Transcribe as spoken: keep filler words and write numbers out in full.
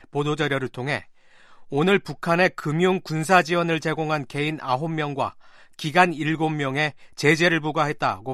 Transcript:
보도자료를 통해 오늘 북한에 금융 군사 지원을 제공한 개인 아홉 명과 기관 일곱 명에 제재를 부과했다고